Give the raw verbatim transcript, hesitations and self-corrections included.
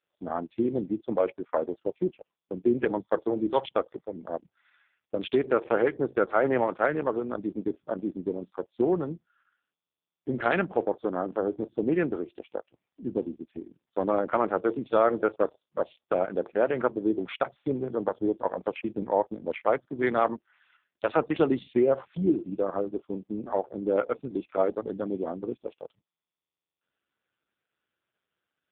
nahen Themen, wie zum Beispiel Fridays for Future und den Demonstrationen, die dort stattgefunden haben, dann steht das Verhältnis der Teilnehmer und Teilnehmerinnen an diesen, an diesen Demonstrationen in keinem proportionalen Verhältnis zur Medienberichterstattung über diese Themen, sondern dann kann man tatsächlich sagen, dass was, was da in der Querdenkerbewegung stattfindet und was wir jetzt auch an verschiedenen Orten in der Schweiz gesehen haben, das hat sicherlich sehr viel Widerhall gefunden, auch in der Öffentlichkeit und in der medialen Berichterstattung.